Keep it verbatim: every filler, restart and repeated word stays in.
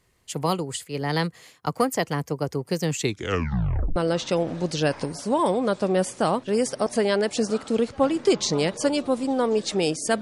és valós félelem a koncertlátogató közönség budżetu. Złą natomiast to, że jest oceniane przez niektórych politycznie, co nie powinno mieć miejsca.